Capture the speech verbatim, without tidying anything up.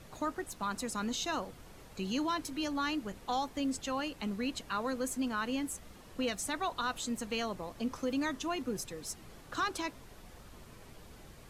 corporate sponsors on the show. Do you want to be aligned with all things Joy and reach our listening audience? We have several options available, including our Joy Boosters. Contact